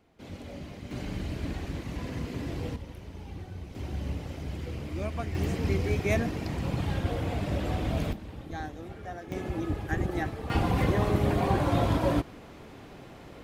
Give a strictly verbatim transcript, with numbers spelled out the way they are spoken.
Siguro pag titigil, gagawin talaga yung ano niya, yung